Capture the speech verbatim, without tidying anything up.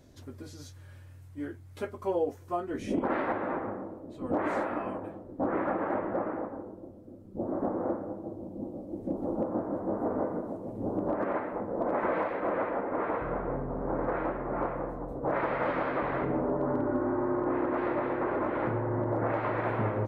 But this is your typical thunder sheet sort of sound.